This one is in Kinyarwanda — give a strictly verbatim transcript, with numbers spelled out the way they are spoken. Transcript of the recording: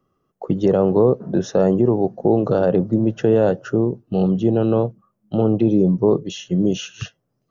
kugira ngo dusangire ubukungahare bw'imico yacu mu mbyino no mu ndirimbo bishimishije